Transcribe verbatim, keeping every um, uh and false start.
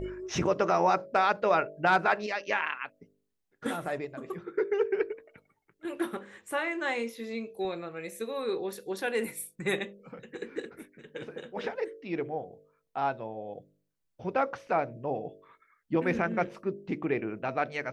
仕事が終わった後はラザニアやーって関西弁なんですよ。なんか冴えない主人公なのにすごいお し, おしゃれですね。おしゃれっていうよりもあの子だくさんの嫁さんが作ってくれるラザニアが